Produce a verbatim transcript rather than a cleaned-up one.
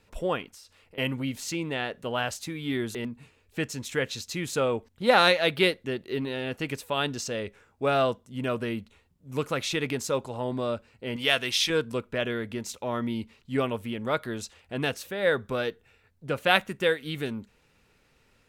points. And we've seen that the last two years in fits and stretches too. So yeah, I, I get that. And, and I think it's fine to say, well, you know, they look like shit against Oklahoma, and yeah, they should look better against Army, U N L V, and Rutgers, and that's fair, but the fact that they're even